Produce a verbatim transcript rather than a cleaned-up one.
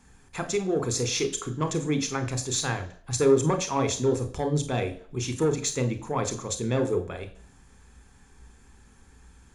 Captain Walker says ships could not have reached Lancaster Sound as there was much ice north of Pond's Bay, which he thought extended quite across to Melville Bay.